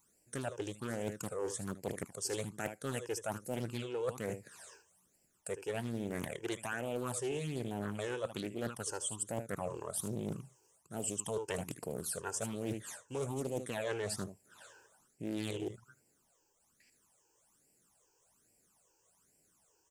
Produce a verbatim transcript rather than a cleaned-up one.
la película de terror, sino porque pues el impacto de que estás tranquilo y luego te, te quieran gritar o algo así, y en la medio de la película pues asusta, pero no es un asusto auténtico. Se me hace muy, muy burdo que hagan eso. Y